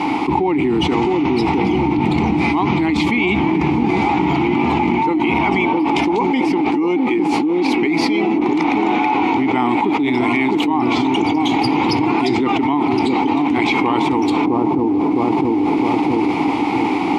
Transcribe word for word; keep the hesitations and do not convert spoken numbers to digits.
Record here, so. Well, nice feed. So, yeah, I mean, so what makes them good is spacing. Rebound quickly into the hands of Fox. Gives it up to Monk. Nice crossover. Crossover, crossover, crossover.